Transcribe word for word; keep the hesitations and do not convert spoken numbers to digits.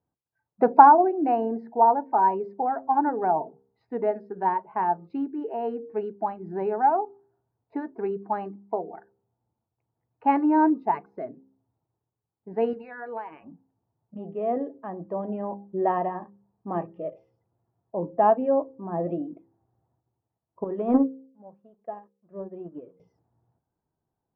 The following names qualifies for honor roll: students that have G P A three point oh to three point four. Kenyon Jackson, Xavier Lang, Miguel Antonio Lara Marquez, Octavio Madrid, Colin Mojica Rodriguez,